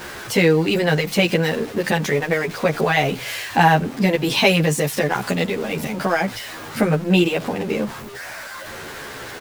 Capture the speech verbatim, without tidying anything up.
to, even though they've taken the, the country in a very quick way, um, going to behave as if they're not going to do anything, correct? From a media point of view.